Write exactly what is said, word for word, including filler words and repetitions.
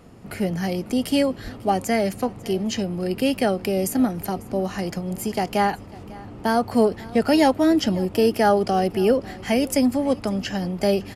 權係 D Q 或者係覆檢傳媒機構嘅新聞發佈系統資格㗎。包括若果有關傳媒機構代表喺政府活動場地